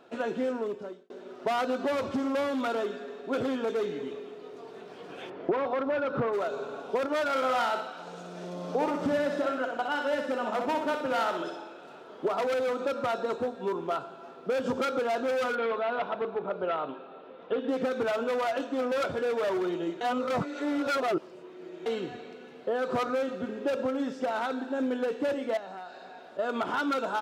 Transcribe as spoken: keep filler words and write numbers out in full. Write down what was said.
ciidankii luntay baadi goobkii loo maray wixii laga yidhi waa qormada koowaad qormada labaad urkeesa dhaqdhaqaaqeesana maxuu ka bilaabmay waxa weeye dad baa dee ku murma meeshu ka bilaabmay waa la ogaado xabad buu ka bilaabmay ciddii ka bilaabna waa ciddii loo xidhay waa weynay ee kornay bidda booliiska ahaa midna militariga ahaa ee maxamed